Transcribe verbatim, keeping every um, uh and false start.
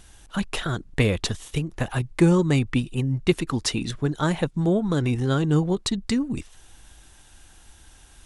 I can't bear to think that a girl may be in difficulties when I have more money than I know what to do with.